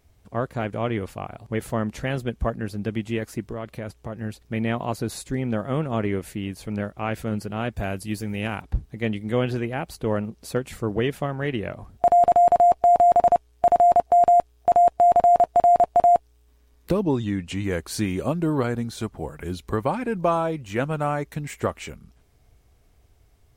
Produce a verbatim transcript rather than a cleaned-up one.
archived audio file. Waveform transmit partners and W G X C broadcast partners may now also stream their own audio feeds from their iPhones and iPads using the app. Again, you can go into the App Store and search for Waveform Radio. W G X C underwriting support is provided by Gemini Construction.